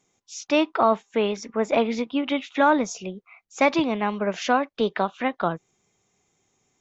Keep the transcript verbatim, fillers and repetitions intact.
Take-off phase was executed flawlessly, setting a number of short take-off records.